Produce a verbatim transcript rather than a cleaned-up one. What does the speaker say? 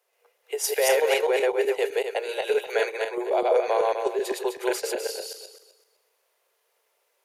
His family went with him, and Ludman grew up among political prisoners.